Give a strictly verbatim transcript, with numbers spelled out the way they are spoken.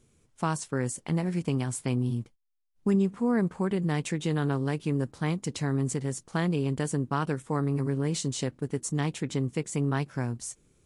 phosphorus, and everything else they need. When you pour imported nitrogen on a legume, the plant determines it has plenty and doesn't bother forming a relationship with its nitrogen-fixing microbes.